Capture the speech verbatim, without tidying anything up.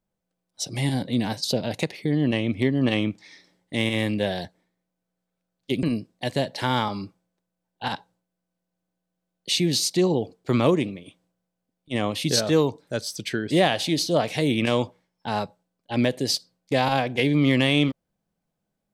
So, man, you know, so I kept hearing her name, hearing her name, and uh, it, at that time, I, she was still promoting me. You know, she's yeah, still... That's the truth. Yeah, she was still like, hey, you know, uh, I met this guy, I gave him your name.